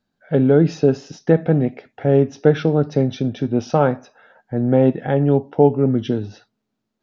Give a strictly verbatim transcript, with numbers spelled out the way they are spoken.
Aloysius Stepinac paid special attention to the site and made annual pilgrimages.